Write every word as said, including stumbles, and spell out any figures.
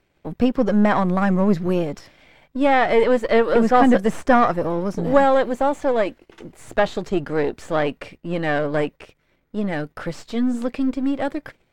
people that met online were always weird. Yeah, it was. It was, it was kind of the start of it all, wasn't it? Well, it was also like specialty groups, like you know, like you know, Christians looking to meet other